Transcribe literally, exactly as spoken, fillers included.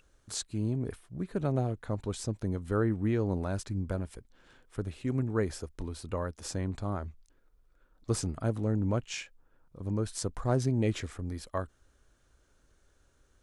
scheme if we could now accomplish something of very real and lasting benefit for the human race of Pellucidar at the same time. Listen, I've learned much of a most surprising nature from these arc